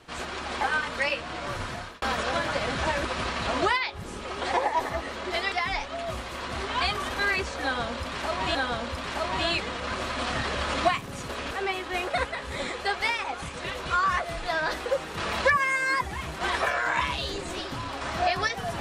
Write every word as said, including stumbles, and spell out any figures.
Ah, great. Wet! Energetic. Inspirational. No. Deep. Wet. Amazing. The best. Awesome. Proud. Crazy. It was